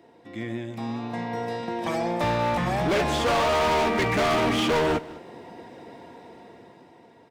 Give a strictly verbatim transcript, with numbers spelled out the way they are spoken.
Again. Let's all become so